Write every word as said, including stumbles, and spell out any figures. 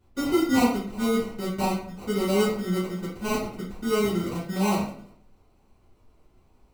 This is not the case with that consideration which is attached to purity as matter.